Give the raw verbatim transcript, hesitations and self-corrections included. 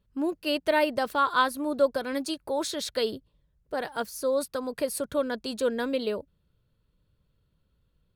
मूं केतिराई दफ़ा आज़मूदो करण जी कोशिश कई, पर अफ़सोसु त मूंखे सुठो नतीजो न मिलियो।